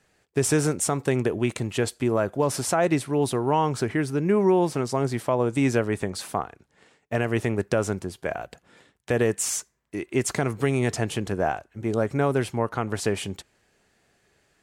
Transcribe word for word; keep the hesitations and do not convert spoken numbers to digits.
This isn't something that we can just be like, well, society's rules are wrong, so here's the new rules, and as long as you follow these, everything's fine, and everything that doesn't is bad. That it's it's kind of bringing attention to that and being like, no, there's more conversation to